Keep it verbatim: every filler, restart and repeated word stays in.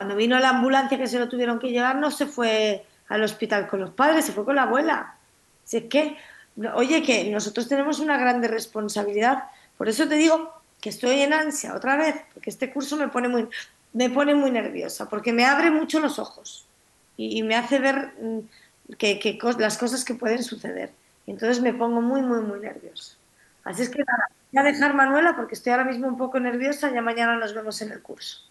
Cuando vino la ambulancia que se lo tuvieron que llevar, no se fue al hospital con los padres, se fue con la abuela. Si es que, oye, que nosotros tenemos una grande responsabilidad. Por eso te digo que estoy en ansia otra vez, porque este curso me pone muy, me pone muy nerviosa, porque me abre mucho los ojos y, y me hace ver que, que las cosas que pueden suceder. Y entonces me pongo muy, muy, muy nerviosa. Así es que nada, voy a dejar, Manuela, porque estoy ahora mismo un poco nerviosa, ya mañana nos vemos en el curso.